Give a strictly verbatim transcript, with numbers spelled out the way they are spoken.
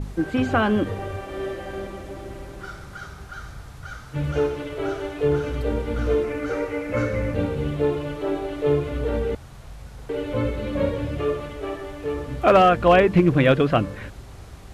之身。Hello， 各位聽眾朋友早晨。